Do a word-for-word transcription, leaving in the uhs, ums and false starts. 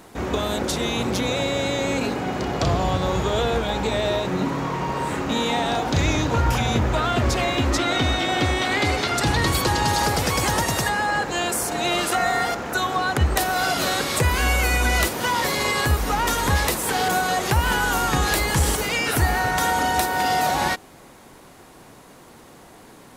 But changing all over again. Yeah, we will keep on changing. Just like another season. Don't want another day without you by my side. Oh, your season.